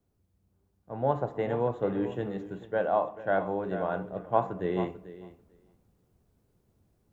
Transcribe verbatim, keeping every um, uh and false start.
A more sustainable solution is to spread out travel demand across the day.